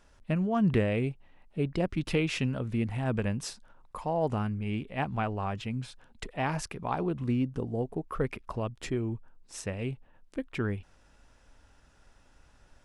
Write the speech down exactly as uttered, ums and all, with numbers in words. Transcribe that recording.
And one day a deputation of the inhabitants called on me at my lodgings to ask if I would lead the local cricket club to, say, victory.